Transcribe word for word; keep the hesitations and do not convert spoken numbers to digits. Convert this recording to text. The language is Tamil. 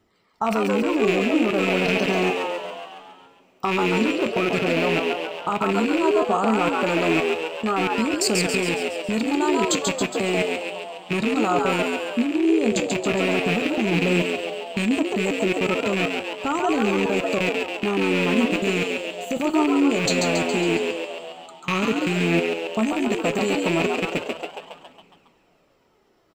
அவை இரவு முறை உணர்ந்தன. அவன் இருந்த பொழுதுகளிலும் அவன் இல்லாத வார நாட்களிலும் நான் பேர் சொல்லி நிர்மலா என்று கூப்பிட்டேன். நிர்மலாவை நிம்மி என்று கூப்பிட எனக்கு விருப்பம் இல்லை. எந்த பிரியத்தின் பொருட்டும் காவலை முன்வைத்தும் நான் என் மனைவியை சிவகாமி என்று அழைத்தேன். ஆறு பன்னிரண்டு கதிரியக்க மறுக்கிறது.